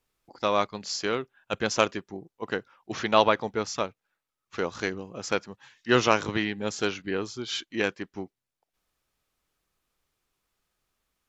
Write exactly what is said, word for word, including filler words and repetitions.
o que estava a acontecer, a pensar tipo, ok, o final vai compensar. Foi horrível, a sétima. E eu já revi imensas vezes e é tipo,